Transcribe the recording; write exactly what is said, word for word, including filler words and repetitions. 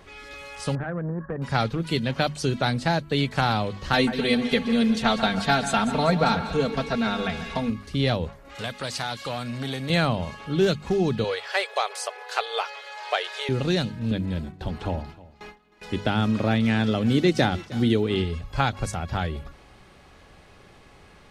ส่งท้ายวันนี้เป็นข่าวธุรกิจนะครับสื่อต่างชาติตีข่าวไทยเตรียมเก็บเงินชาวต่างชาติสามร้อยบาทเพื่อพัฒนาแหล่งท่องเที่ยวและประชากรมิลเลนเนียลเลือกคู่โดยให้ความสำคัญหลักไปที่เรื่องเงินเงินทองทองติดตามรายงานเหล่านี้ได้จาก วี โอ เอ ภาคภาษาไทย